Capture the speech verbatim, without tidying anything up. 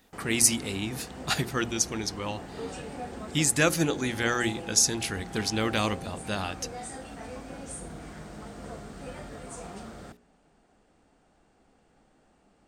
Crazy Ave, I've heard this one as well. He's definitely very eccentric, there's no doubt about that.